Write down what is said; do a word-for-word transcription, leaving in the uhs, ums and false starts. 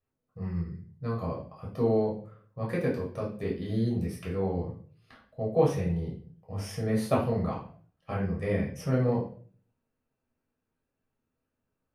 うん。なんか、あと、分けて取ったっていいんですけど、高校生にお勧めした本があるので、それも